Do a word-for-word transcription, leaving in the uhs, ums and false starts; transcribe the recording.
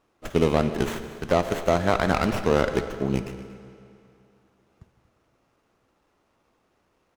relevant ist, bedarf es daher einer Ansteuerelektronik.